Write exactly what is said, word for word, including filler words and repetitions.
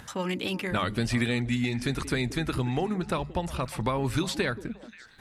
gewoon in één keer... Nou, ik wens iedereen die in twintig tweeëntwintig een monumentaal pand gaat verbouwen veel sterkte.